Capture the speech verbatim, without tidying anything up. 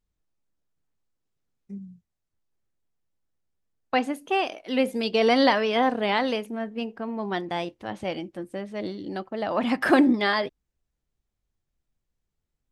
Pues es que Luis Miguel en la vida real es más bien como mandadito a hacer, entonces él no colabora con nadie.